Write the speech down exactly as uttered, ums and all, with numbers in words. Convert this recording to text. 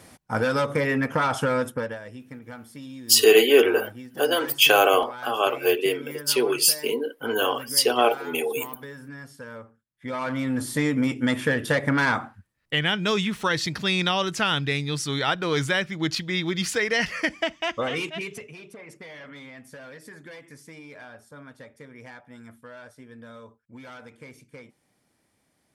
سيريال أدم تشارا أغار فاليم تيويستين أنه تيغار ميوين. And I know you fresh and clean all the time, Daniel, so I know exactly what you mean when you say that. Well, he, he, t- he takes care of me, and so it's just great to see uh, so much activity happening for us, even though we are the K C K